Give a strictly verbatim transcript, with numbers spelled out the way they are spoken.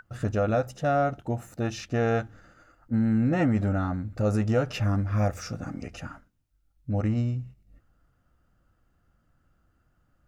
خجالت کرد، گفتش که نمیدونم، تازگی ها کم حرف شدم یکم. موری